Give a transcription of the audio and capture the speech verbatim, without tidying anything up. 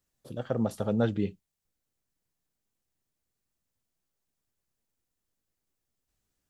في الاخر ما استفدناش بيه.